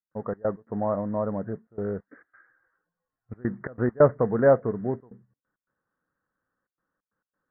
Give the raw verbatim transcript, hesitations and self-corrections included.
o kad jeigu tu nori matyti, kad žaidėjas tobulėtų ir būtų